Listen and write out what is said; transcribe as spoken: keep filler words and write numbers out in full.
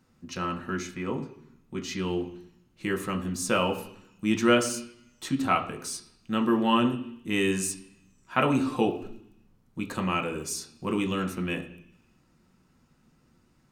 John Hirschfield, which you'll hear from himself, we address two topics. Number one is, how do we hope we come out of this? What do we learn from it?